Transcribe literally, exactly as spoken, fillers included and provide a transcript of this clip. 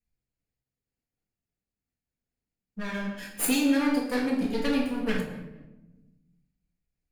Claro. Sí, no, totalmente. Yo también concuerdo.